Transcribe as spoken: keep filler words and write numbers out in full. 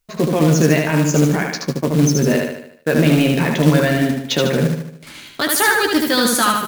problems with it and some practical problems with it that mainly impact on women and children. Let's start with the philosophical